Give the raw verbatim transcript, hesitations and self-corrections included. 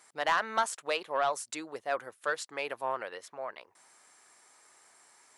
Madame must wait or else do without her first maid of honor this morning.